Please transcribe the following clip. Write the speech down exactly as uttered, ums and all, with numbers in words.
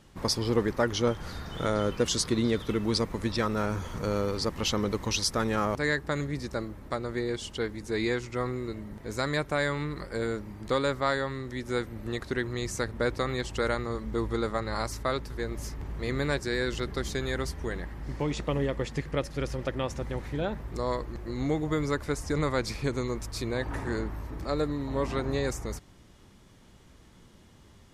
Pasażerowie także, te wszystkie linie, które były zapowiedziane, zapraszamy do korzystania. Tak jak pan widzi, tam panowie jeszcze widzę jeżdżą, zamiatają, dolewają, widzę w niektórych miejscach beton, jeszcze rano był wylewany asfalt, więc miejmy nadzieję, że to się nie rozpłynie. Boi się pan o jakość tych prac, które są tak na ostatnią chwilę? No, mógłbym zakwestionować jeden odcinek, ale może nie jest to